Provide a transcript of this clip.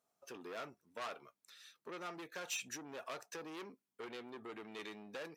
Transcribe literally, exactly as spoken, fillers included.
hatırlayan var mı? Buradan birkaç cümle aktarayım. Önemli bölümlerinden